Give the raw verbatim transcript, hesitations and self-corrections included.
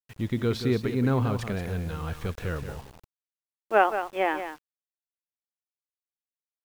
You could go see it, but you know how it's going to end now. I feel terrible. Well, yeah.